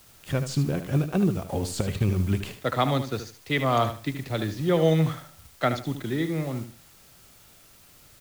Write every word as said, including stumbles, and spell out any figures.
Kratzenberg eine andere Auszeichnung im Blick. Da kam uns das Thema Digitalisierung ganz gut gelegen und